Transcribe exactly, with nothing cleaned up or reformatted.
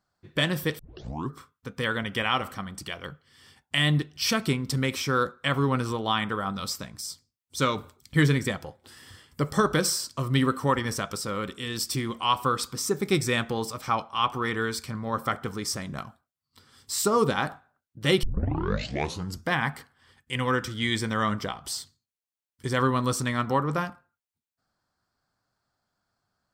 benefit group that they're going to get out of coming together, and checking to make sure everyone is aligned around those things. So here's an example. The purpose of me recording this episode is to offer specific examples of how operators can more effectively say no, so that they can get lessons back in order to use in their own jobs. Is everyone listening on board with that?